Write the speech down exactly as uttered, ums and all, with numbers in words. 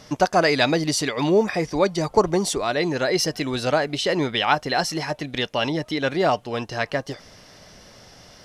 انتقل إلى مجلس العموم حيث وجه كوربين سؤالين لرئيسة الوزراء بشأن مبيعات الأسلحة البريطانية إلى الرياض وانتهاكات